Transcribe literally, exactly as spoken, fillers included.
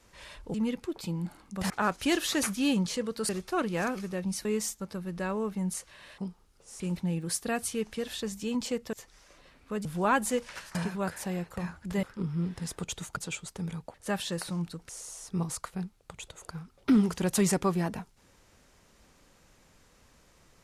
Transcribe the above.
Władimir Putin. Bo... A pierwsze zdjęcie, bo to Terytoria, wydawnictwo jest, bo to wydało, więc piękne ilustracje. Pierwsze zdjęcie to władzy, tak, władca jako... Tak, tak. Mhm. To jest pocztówka co szóstym roku. Zawsze są tu... Z Moskwy pocztówka, która coś zapowiada.